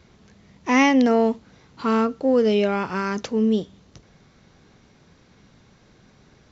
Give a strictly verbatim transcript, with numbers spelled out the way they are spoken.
I know how good you are to me.